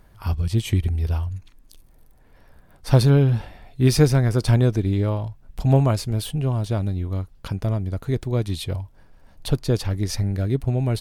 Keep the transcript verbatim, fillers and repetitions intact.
아버지 주일입니다. 사실 이 세상에서 자녀들이요 부모 말씀에 순종하지 않는 이유가 간단합니다. 크게 두 가지죠. 첫째, 자기 생각이 부모 말씀